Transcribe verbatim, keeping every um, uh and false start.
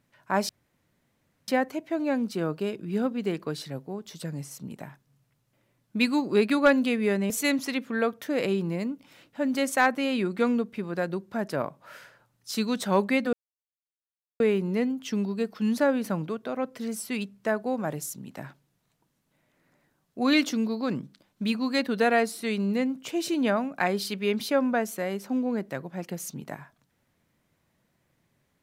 아시아 태평양 지역에 위협이 될 것이라고 주장했습니다. 미국 외교관계위원회 에스엠 쓰리 블록 투 에이는 현재 사드의 요격 높이보다 높아져 지구 저궤도에 있는 중국의 군사위성도 떨어뜨릴 수 있다고 말했습니다. 오일 중국은 미국에 도달할 수 있는 최신형 아이씨비엠 시험 발사에 성공했다고 밝혔습니다.